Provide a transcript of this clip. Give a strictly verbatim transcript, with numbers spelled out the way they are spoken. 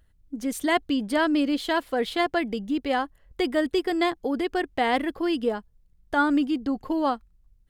जिसलै पिज्जा मेरे शा फर्शै पर डिग्गी पेआ ते गलती कन्नै ओह्दे पर पैर रखोई गेआ तां मिगी दुख होआ।